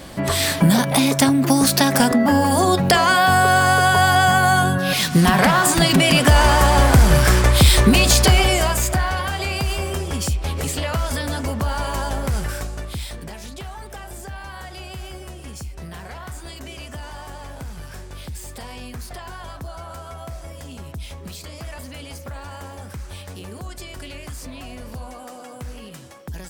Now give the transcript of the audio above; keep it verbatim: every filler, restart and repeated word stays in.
На этом пусто, как будто на разных берегах мечты остались, и слезы на губах дождем казались. На разных берегах стоим с тобой, мечты разбились в прах и утекли с Невой.